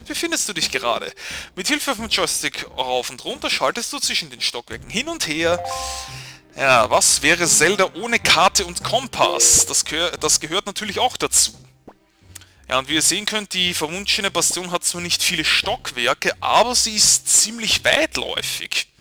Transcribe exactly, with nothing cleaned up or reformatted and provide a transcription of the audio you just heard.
befindest du dich gerade. Mit Hilfe vom Joystick rauf und runter schaltest du zwischen den Stockwerken hin und her. Ja, was wäre Zelda ohne Karte und Kompass? Das, gehör, das gehört natürlich auch dazu. Ja, und wie ihr sehen könnt, die verwunschene Bastion hat zwar nicht viele Stockwerke, aber sie ist ziemlich weitläufig.